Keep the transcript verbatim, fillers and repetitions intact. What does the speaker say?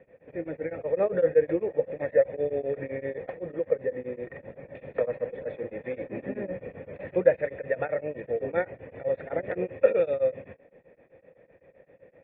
tim sering aku lah udah dari dulu waktu masih aku di aku dulu kerja di salah satu stasiun T V hmm. itu udah sering kerja bareng gitu. Cuma kalau sekarang kan